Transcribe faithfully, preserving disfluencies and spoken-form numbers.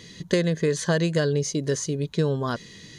ते ने फिर सारी गल नहीं सी दसी भी क्यों मार।